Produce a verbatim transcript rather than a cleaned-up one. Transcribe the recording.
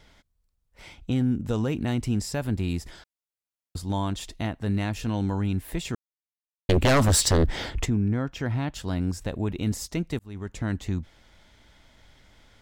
In the late nineteen seventies, was launched at the National Marine Fisheries in Galveston to nurture hatchlings that would instinctively return to